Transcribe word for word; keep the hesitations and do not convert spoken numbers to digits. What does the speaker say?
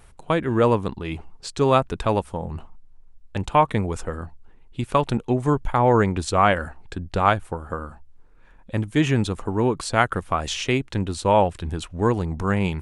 Quite irrelevantly, still at the telephone, and talking with her, he felt an overpowering desire to die for her, and visions of heroic sacrifice shaped and dissolved in his whirling brain.